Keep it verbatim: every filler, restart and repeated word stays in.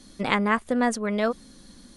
anathemas were no